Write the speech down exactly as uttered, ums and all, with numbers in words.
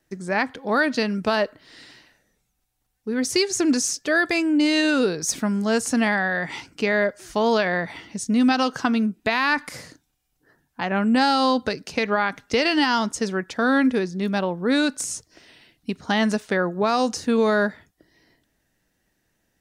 exact origin, but we received some disturbing news from listener Garrett Fuller. Is nu metal coming back? I don't know, but Kid Rock did announce his return to his nu metal roots. He plans a farewell tour.